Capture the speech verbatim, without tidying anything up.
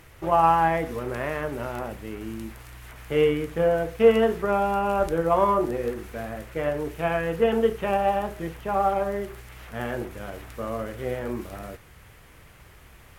White Wananadi. He took his brother on his back and carried him to Chassis Charge and dug for him a